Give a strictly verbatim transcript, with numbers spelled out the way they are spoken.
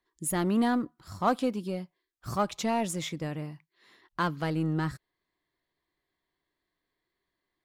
زمینم خاک دیگه. خاک چه ارزشی داره؟ اولین مخ